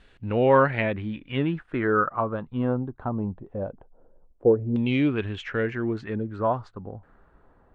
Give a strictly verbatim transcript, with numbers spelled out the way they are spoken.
nor had he any fear of an end coming to it, for he knew that his treasure was inexhaustible.